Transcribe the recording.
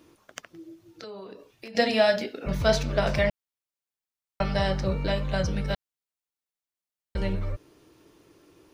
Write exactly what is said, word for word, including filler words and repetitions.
तो इधर ही आज फर्स्ट ब्लॉक है है तो लाइक लाजमी कर देना।